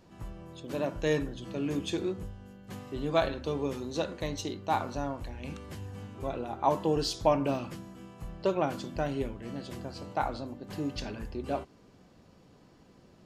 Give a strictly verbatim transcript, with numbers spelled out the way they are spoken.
chúng ta đặt tên và chúng ta lưu trữ. Thì như vậy là tôi vừa hướng dẫn các anh chị tạo ra một cái gọi là autoresponder, tức là chúng ta hiểu đấy là chúng ta sẽ tạo ra một cái thư trả lời tự động.